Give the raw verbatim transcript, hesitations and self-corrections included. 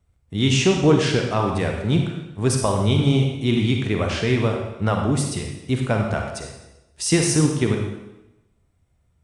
Еще больше аудиокниг в исполнении Ильи Кривошеева на Бусти и ВКонтакте. Все ссылки вы